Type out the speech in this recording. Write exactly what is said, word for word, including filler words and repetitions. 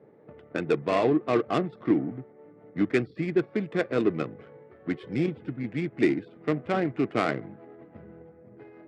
and the bowl are unscrewed, you can see the filter element, which needs to be replaced from time to time.